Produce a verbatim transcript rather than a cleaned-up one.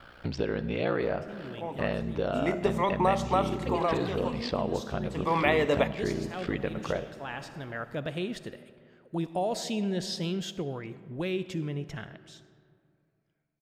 that are in the area, and, uh, and, and then he came to Israel and he saw what kind of a free country, free democratic class in America behaves today. We've all seen this same story way too many times.